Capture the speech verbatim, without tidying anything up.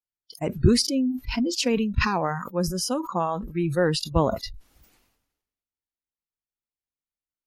at boosting penetrating power was the so-called reversed bullet.